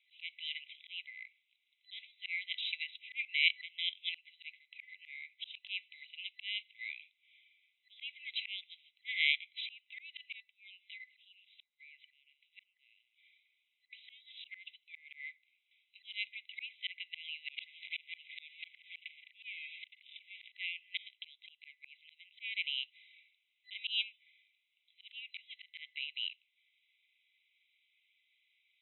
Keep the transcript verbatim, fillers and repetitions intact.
infection to labor. Unaware that she was pregnant and not check this with her partner, she gave birth in the bathroom. Believing the child was dead, she threw the newborn thirteen stories out of the window. Personally charged with murder, but after three psych evaluations, she was found not guilty by reason of insanity. I mean, what do you do with a dead baby?